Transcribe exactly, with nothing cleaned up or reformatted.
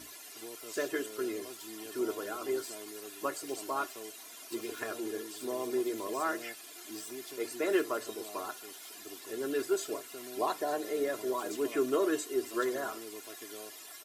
Center is pretty intuitively obvious. Flexible spot, you can have either small, medium, or large. Expanded flexible spot. And then there's this one, lock on A F wide, which you'll notice is grayed out.